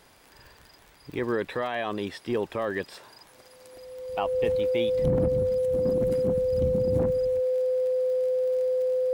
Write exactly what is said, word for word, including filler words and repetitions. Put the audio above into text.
Give her a try on these steel targets, about fifty feet.